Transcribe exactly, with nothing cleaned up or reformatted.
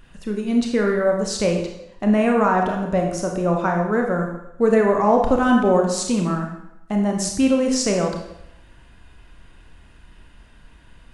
through the interior of the state, and they arrived on the banks of the Ohio River, where they were all put on board a steamer and then speedily sailed